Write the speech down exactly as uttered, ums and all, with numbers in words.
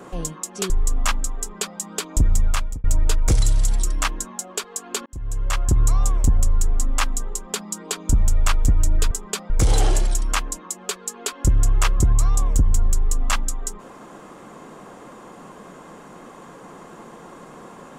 A D